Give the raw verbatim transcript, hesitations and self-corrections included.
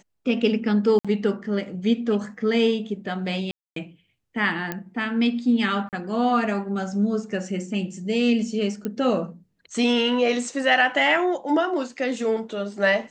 Tem aquele cantor Vitor Clay, Vitor Clay, que também é, tá, tá meio que em alta agora, algumas músicas recentes dele, você já escutou? Sim, eles fizeram até um- uma música juntos, né?